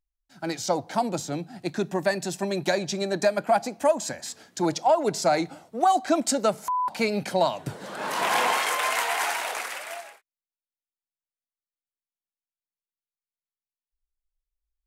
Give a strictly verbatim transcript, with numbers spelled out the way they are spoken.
And it's so cumbersome it could prevent us from engaging in the democratic process. To which I would say, welcome to the fucking club.